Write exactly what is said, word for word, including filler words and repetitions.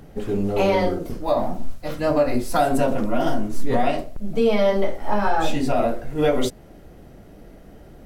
To know and well, if nobody signs up and runs, yeah. right? Then uh, she's uh, whoever's